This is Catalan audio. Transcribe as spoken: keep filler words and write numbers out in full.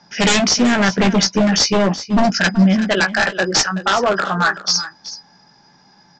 referència a la predestinació d'un fragment de la carta de Sant Pau als romans.